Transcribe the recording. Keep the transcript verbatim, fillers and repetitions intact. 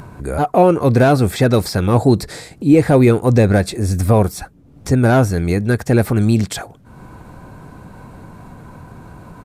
A on od razu wsiadał w samochód i jechał ją odebrać z dworca. Tym razem jednak telefon milczał.